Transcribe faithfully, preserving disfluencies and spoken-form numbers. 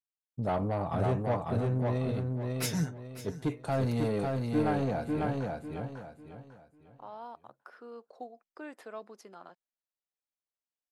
근데 아마 아실까 아는데 에픽하이의 플라이 아세요? 아, 그 곡을 들어보진 않았어요.